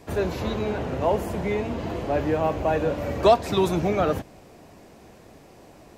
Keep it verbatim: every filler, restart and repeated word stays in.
Entschieden rauszugehen, weil wir haben beide gottlosen Hunger.